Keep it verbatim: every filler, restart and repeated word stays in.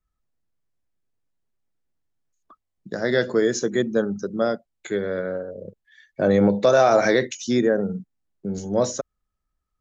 دي حاجة كويسة جدا، انت دماغك آه، يعني مطلع على حاجات كتير يعني، موسع.